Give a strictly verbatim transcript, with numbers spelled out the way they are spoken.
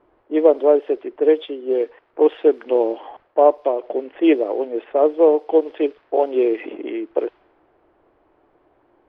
Ivan dvadeset treći je posebno papa koncila, on je sazvao koncil, on je i